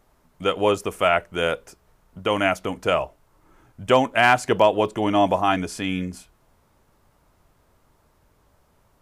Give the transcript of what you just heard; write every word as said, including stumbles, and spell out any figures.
that was the fact that don't ask, don't tell. Don't ask about what's going on behind the scenes.